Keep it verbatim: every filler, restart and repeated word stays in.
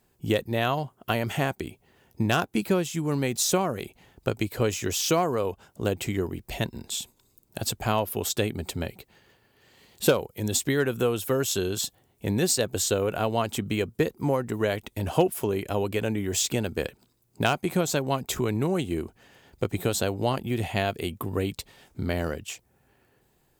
Yet now I am happy, not because you were made sorry, but because your sorrow led to your repentance. That's a powerful statement to make. So, in the spirit of those verses, in this episode, I want to be a bit more direct, and hopefully I will get under your skin a bit. Not because I want to annoy you, but because I want you to have a great marriage.